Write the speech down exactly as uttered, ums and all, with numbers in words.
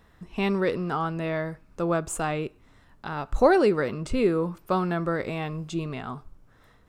handwritten on there, the website, uh, poorly written too, phone number and Gmail.